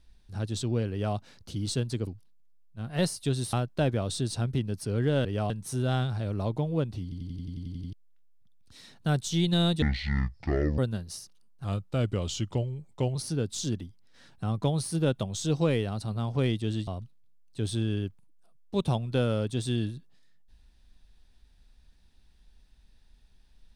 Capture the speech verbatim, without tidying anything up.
它就是为了要提升这个。那 S 就是它代表是产品的责任，要资安还有劳工问题。那 G 呢就是 governance， 它代表是公公司的治理，然后公司的董事会，然后常常会就是呃就是不同的就是